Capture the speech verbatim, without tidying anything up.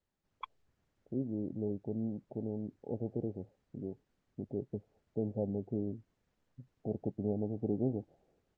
Sí, yo lo vi con, con un oso perezoso. Yo me quedé pues, pensando que, ¿por qué tenían oso perezoso?